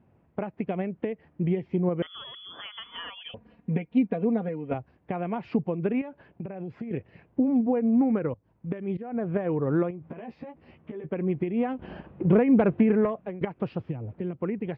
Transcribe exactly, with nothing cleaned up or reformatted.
prácticamente diecinueve de quita de una deuda que además supondría reducir un buen número de millones de euros los intereses que le permitirían reinvertirlos en gastos sociales, en la política